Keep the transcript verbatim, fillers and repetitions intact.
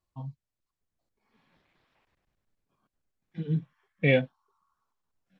Oh. Mm-mm. Iya.